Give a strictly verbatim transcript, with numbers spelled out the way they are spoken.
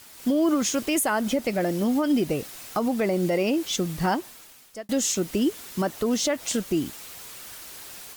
ಮೂರು ಶ್ರುತಿ ಸಾಧ್ಯತೆಗಳನ್ನು ಹೊಂದಿದೆ. ಅವುಗಳೆಂದರೆ ಶುದ್ಧ, ಚತುಶ್ರುತಿ ಮತ್ತು ಷಟ್ಶ್ರುತಿ.